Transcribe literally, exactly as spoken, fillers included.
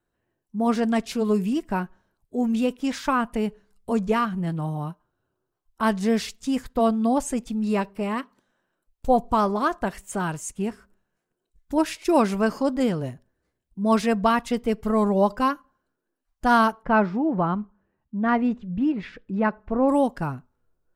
Може на чоловіка ум'якішати одягненого? Адже ж ті, хто носить м'яке, по палатах царських, по що ж ви ходили? Може бачити пророка? Та кажу вам, навіть більш як пророка.